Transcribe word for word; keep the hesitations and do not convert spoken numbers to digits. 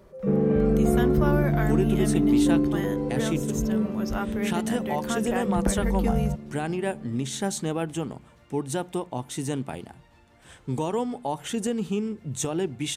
The Sunflower Army ammunition plant rail system was operated under contract by Hercules. প্রাণীরা নিঃশ্বাস নেবার জন্য পর্যাপ্ত অক্সিজেন পায় না। গরম অক্সিজেনহীন জলে